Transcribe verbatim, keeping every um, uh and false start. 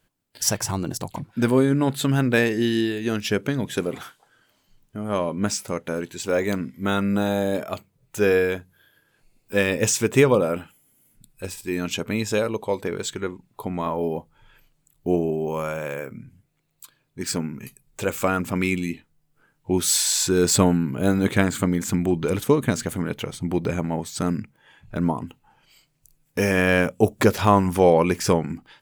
sexhandeln i Stockholm. Det var ju något som hände i Jönköping också väl? Jag har mest hört det här ryktesvägen. Men eh, att eh, S V T var där. S V T Jönköping gissar jag, lokal-tv skulle komma och, och eh, liksom träffa en familj hos, eh, som en ukrainsk familj som bodde, eller två ukrainska familjer tror jag, som bodde hemma hos en, en man. Eh, och att han var liksom